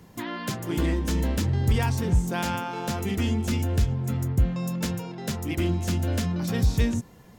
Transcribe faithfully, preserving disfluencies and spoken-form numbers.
Oyenti, Piachesa, Bibinti, Bibinti, Acheshes.